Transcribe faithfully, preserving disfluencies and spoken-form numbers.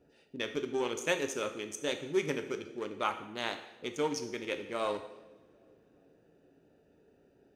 you know, put the ball on the centre circle instead, because we're going to put the ball in the back of the net. It's obviously going to get the goal.